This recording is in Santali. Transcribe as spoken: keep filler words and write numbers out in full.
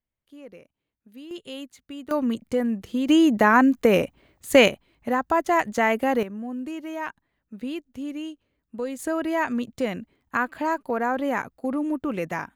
ᱠᱮ ᱨᱮ ᱵᱷᱤ ᱮᱭᱤᱪ ᱯᱤ ᱫᱚ ᱢᱤᱫᱴᱟᱝ ᱫᱷᱤᱨᱤᱭ ᱫᱟᱱ ᱛᱮ ᱥᱮ ᱨᱟᱯᱟᱪᱟᱜ ᱡᱟᱭᱜᱟ ᱨᱮ ᱢᱚᱱᱫᱤᱨ ᱨᱮᱭᱟᱜ ᱵᱷᱤᱛ ᱫᱷᱤᱨᱤ ᱵᱟᱹᱭᱥᱟᱹᱣ ᱨᱮᱭᱟᱜ ᱢᱤᱫᱴᱟᱝ ᱟᱠᱷᱲᱟ ᱠᱚᱨᱟᱣ ᱨᱮᱭᱟᱜ ᱠᱩᱨᱩᱢᱩᱴᱩ ᱞᱮᱫᱟ ᱾